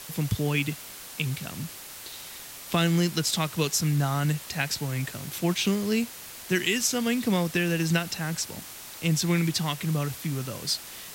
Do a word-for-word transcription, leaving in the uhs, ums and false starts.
self-employed income. Finally, let's talk about some non-taxable income. Fortunately, there is some income out there that is not taxable, and so we're going to be talking about a few of those.